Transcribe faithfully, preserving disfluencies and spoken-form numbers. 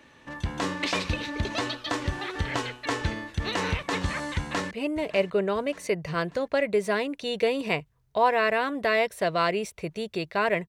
भिन्न एर्गोनोमिक सिद्धांतों पर डिज़ाइन की गई हैं और आरामदायक सवारी स्थिति के कारण